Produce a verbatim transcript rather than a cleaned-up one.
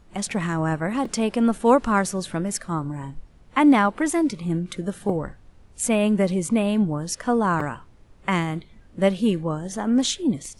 Estra, however, had taken the four parcels from his comrade, and now presented him to the four, saying that his name was Kalara, and that he was a machinist.